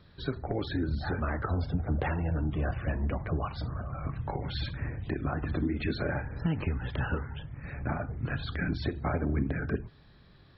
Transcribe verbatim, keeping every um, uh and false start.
This, of course, is... Uh, my constant companion and dear friend, Doctor Watson. Uh, of course. Delighted to meet you, sir. Thank you, Mister Holmes. Now, let us go and sit by the window. The